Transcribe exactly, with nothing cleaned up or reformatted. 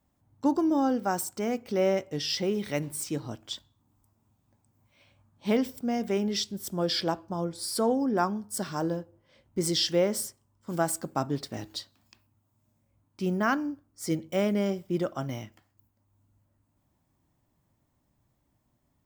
Gucke mal, was der Klä e schön Ränzchen hat. Helft mir wenigstens mein Schlappmaul so lang zu halten, bis ich weiß, von was gebabbelt wird. Die Nan sind eine wie de Anne.